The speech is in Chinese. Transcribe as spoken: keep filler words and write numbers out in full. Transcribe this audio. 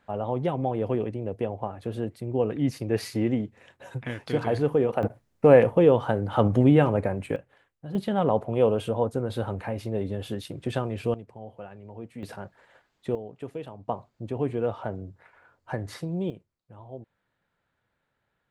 啊，然后样貌也会有一定的变化，就是经过了疫情的洗礼，哎，对对，就还是会有很，对，会有很很不一样的感觉。但是见到老朋友的时候，真的是很开心的一件事情。就像你说，你朋友回来，你们会聚餐，就就非常棒，你就会觉得很很亲密，然后